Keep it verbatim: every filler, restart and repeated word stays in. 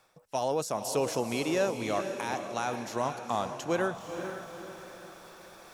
Follow us on social media. We are at Loud and Drunk on Twitter.